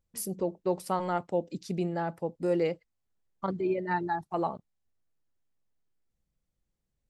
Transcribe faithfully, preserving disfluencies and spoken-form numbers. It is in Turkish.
misin? doksanlar pop, iki binler pop böyle Hande Yener'ler falan.